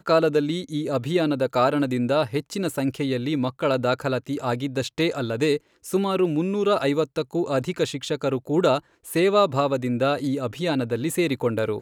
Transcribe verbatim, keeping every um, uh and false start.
ಕಾಲದಲ್ಲಿ ಈ ಅಭಿಯಾನದ ಕಾರಣದಿಂದ ಹೆಚ್ಚಿನ ಸಂಖ್ಯೆಯಲ್ಲಿ ಮಕ್ಕಳ ದಾಖಲಾತಿ ಆಗಿದ್ದಷ್ಟೇ ಅಲ್ಲದೆ ಸುಮಾರು ಮುನ್ನೂರ ಐವತ್ತಕ್ಕೂ ಅಧಿಕ ಶಿಕ್ಷಕರು ಕೂಡ ಸೇವಾಭಾವದಿಂದ ಈ ಅಭಿಯಾನದಲ್ಲಿ ಸೇರಿಕೊಂಡರು.